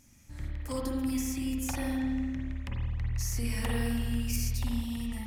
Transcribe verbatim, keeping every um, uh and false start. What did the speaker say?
Pod měsícem si hrají stíny.